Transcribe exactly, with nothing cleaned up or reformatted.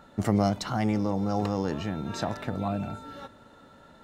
I'm from a tiny little mill village in South Carolina.